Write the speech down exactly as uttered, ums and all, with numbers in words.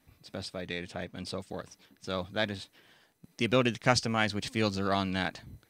specify data type, and so forth. So that is the ability to customize which fields are on that